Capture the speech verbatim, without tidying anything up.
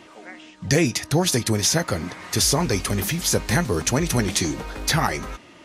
Date Thursday twenty-second to Sunday twenty-fifth September twenty twenty-two. Time